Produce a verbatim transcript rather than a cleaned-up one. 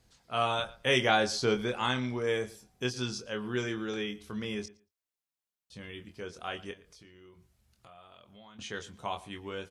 Uh, hey guys, so th I'm with, this is a really, really, for me, it's an opportunity because I get to, uh, one, share some coffee with